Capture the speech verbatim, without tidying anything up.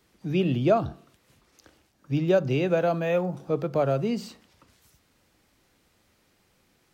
vilja. Vilja det være med å håpe paradis?